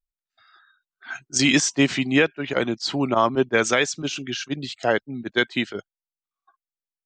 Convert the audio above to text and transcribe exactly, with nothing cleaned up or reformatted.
Sie ist definiert durch eine Zunahme der seismischen Geschwindigkeiten mit der Tiefe.